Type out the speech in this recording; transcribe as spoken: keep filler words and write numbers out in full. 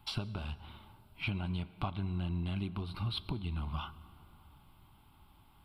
sebe, že na ně padne nelibost Hospodinova.